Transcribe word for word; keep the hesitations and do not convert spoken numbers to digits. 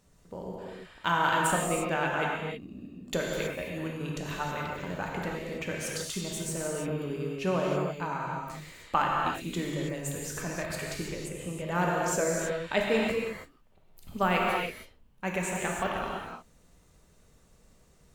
uh, and something that I don't think that you would need to have any kind of academic interest to necessarily really enjoy. Um, but if you do, then there's those kind of extra tidbits that you can get out of. So I think, like, I guess like our podcast.